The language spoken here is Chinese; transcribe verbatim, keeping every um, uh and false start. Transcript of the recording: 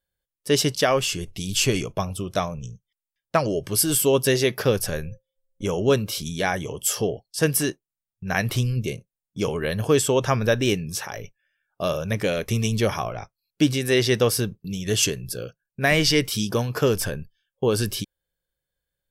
这些教学的确有帮助到你，但我不是说这些课程有问题呀、有错，甚至难听一点，有人会说他们在敛财，呃，那个听听就好啦，毕竟这些都是你的选择。那一些提供课程或者是提